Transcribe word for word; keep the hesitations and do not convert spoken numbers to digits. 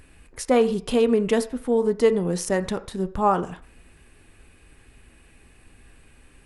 Next day he came in just before the dinner was sent up to the parlour.